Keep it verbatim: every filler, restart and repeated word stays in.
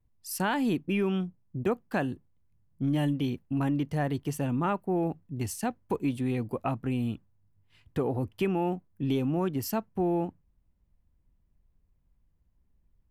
Sahi ɓiyum dokkal nyalnde mannditaare kisal maako nde sappo e joweego Abriil, to o hokki mo leemooje sappo